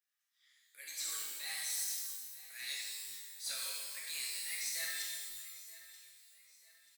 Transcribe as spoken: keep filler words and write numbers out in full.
ready to invest, right? So again, the next step